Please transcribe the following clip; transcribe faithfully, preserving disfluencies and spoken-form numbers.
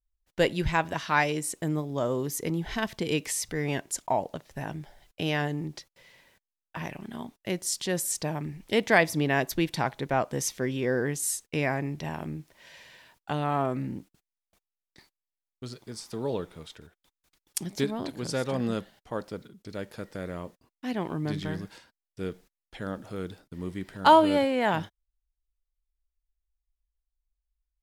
but you have the highs and the lows, and you have to experience all of them. And I don't know, it's just, um, it drives me nuts. We've talked about this for years, and, um, um, was it, it's the roller coaster. It's did, a roller coaster. Was that on the part that, did I cut that out? I don't remember. Did you, the Parenthood, the movie Parenthood? Oh, yeah, yeah, yeah.